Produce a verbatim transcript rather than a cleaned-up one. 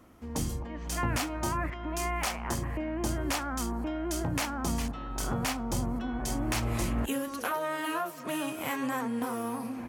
You don't love me and I know.